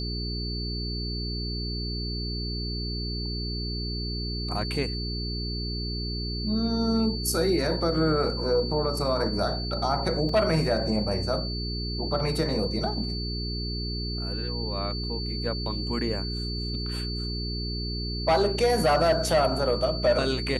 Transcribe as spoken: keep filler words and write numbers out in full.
आंखें। हम्म सही है, पर अ, थोड़ा सा और एग्जैक्ट। आंखें ऊपर नहीं जाती हैं भाई साहब, ऊपर नीचे नहीं होती ना आंखें। अरे वो आंखों की क्या पंखुड़िया। पलके ज्यादा अच्छा आंसर होता, पर पलके।